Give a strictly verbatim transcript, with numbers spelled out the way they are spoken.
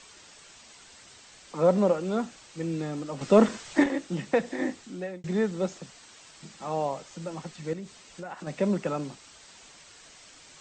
غيرنا رأينا من من افاتار لجريد بس. اه تصدق ما خدتش بالي. لا احنا نكمل كلامنا.